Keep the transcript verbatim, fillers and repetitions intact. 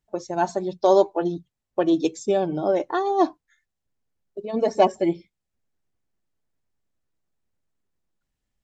pues se va a salir todo por, i- por inyección, ¿no? De, ah, sería un desastre.